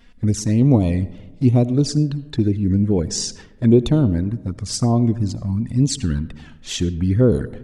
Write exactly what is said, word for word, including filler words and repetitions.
In the same way, he had listened to the human voice and determined that the song of his own instrument should be heard.